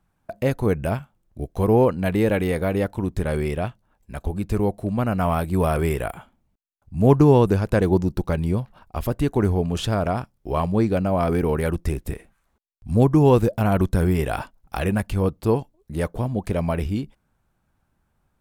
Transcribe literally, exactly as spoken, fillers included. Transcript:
Ekwenda gũkorwo na rĩera rĩega rĩa kũrutĩra wĩra na kũgitĩrwo kumana na wagi wa wĩra. Mũndũ wothe hatarĩ gũthutũkanio abatie kũrĩhwo mũcara wa mũigana wa wĩra ũrĩa arutĩte. Mũndũ wothe araruta wĩra arĩ na kĩhoto gĩa kwamũkĩra marĩhi